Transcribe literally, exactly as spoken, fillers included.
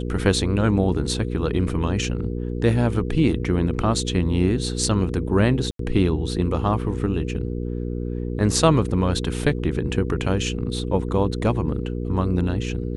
professing no more than secular information, there have appeared during the past ten years some of the grandest appeals in behalf of religion, and some of the most effective interpretations of God's government among the nations.